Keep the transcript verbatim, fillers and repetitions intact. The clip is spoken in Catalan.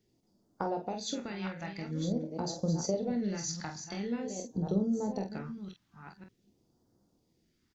A la part superior d'aquest mur es conserven les cartel·les d'un matacà.